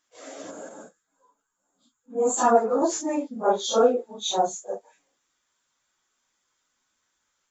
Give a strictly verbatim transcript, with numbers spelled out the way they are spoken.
Не самый грустный большой участок.